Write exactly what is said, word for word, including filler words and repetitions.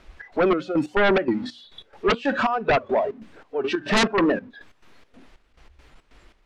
when there's infirmities? What's your conduct like? What's your temperament?